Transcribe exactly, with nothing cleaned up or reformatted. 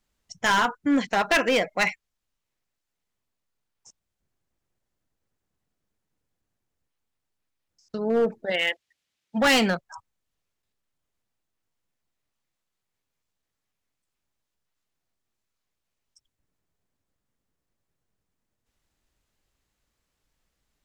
Estaba, no estaba perdida, pues. Súper. Bueno,